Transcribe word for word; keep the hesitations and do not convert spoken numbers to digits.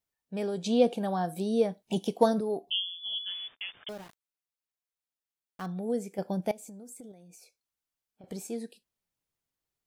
melodia que não havia e que quando a música acontece no silêncio. É preciso que